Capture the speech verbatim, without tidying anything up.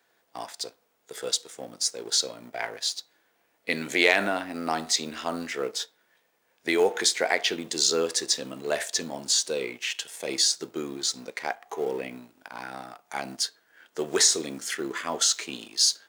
after the first performance. They were so embarrassed. In Vienna in nineteen hundred, the orchestra actually deserted him and left him on stage to face the boos and the catcalling uh, and the whistling through house keys